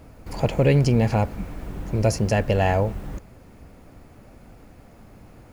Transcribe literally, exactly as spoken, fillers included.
ขอโทษด้วยจริงๆนะครับผมตัดสินใจไปแล้ว